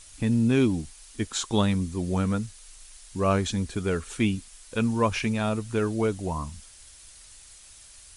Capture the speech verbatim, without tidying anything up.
"Hinnu!" exclaimed the women, rising to their feet and rushing out of their wigwams.